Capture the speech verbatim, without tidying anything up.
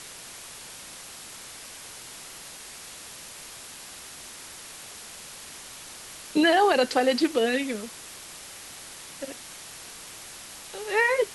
Não, era toalha de banho.